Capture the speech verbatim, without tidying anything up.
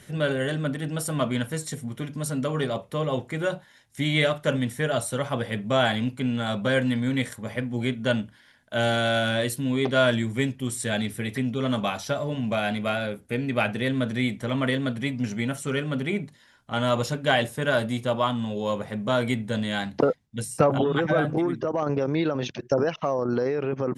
ريال مدريد مثلا ما بينافسش في بطولة مثلا دوري الأبطال أو كده، في أكتر من فرقة الصراحة بحبها يعني. ممكن بايرن ميونخ بحبه جدا. آه اسمه ايه ده، اليوفنتوس، يعني الفرقتين دول انا بعشقهم بقى يعني بقى، فاهمني؟ بعد ريال مدريد، طالما ريال مدريد مش بينافسوا ريال مدريد، انا بشجع الفرقة دي طبعا وبحبها جدا يعني. بس طب اهم حاجة عندي وليفربول طبعا جميلة، مش بتتابعها ولا ايه الريفر؟